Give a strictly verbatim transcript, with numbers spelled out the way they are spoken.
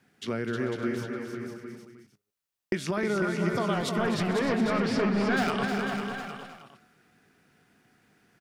Later, he'll be. Days later, you thought I was crazy then, you ought to see me now.